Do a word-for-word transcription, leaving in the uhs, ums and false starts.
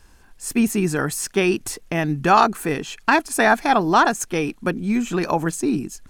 species are skate and dogfish. I have to say I've had a lot of skate, but usually overseas.